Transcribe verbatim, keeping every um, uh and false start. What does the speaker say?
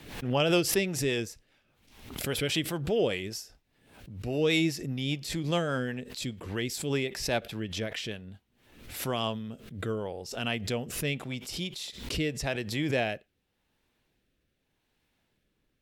And one of those things is, for especially for boys, boys need to learn to gracefully accept rejection from girls. And I don't think we teach kids how to do that